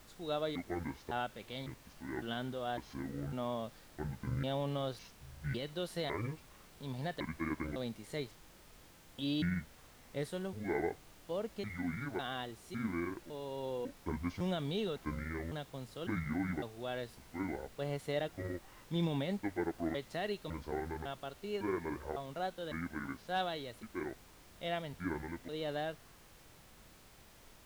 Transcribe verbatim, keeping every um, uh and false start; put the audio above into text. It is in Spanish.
jugaba yo cuando estaba pequeño, hablando hace unos, tenía unos diez, doce años, imagínate, veintiséis, y eso lo jugaba porque yo iba al cine o tal vez un amigo tenía una consola y yo iba a jugar ese juego, pues ese era como mi momento para aprovechar y comenzar una partida, a un rato, regresaba y así, pero era mentira, no le podía dar